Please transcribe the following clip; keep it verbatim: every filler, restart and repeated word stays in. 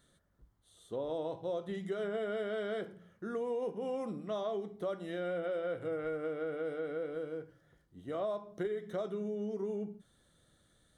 Sadiget lunautanie, ja pecaduru